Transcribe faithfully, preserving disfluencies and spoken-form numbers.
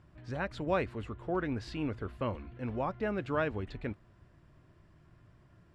Zach's wife was recording the scene with her phone and walked down the driveway to confirm